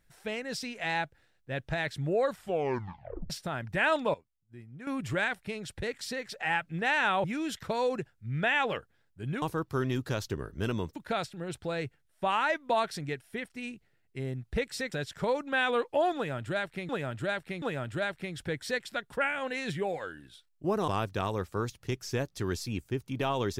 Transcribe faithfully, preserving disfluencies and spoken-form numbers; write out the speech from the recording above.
fantasy app that packs more fun this time. Download the new DraftKings Pick Six app now. Use code Maller. The new offer per new customer. Minimum customers play five bucks and get fifty in Pick Six. That's code Maller only on DraftKings. Only on DraftKings. Only on DraftKings Pick Six. The crown is yours. What a five dollar first pick set to receive fifty dollars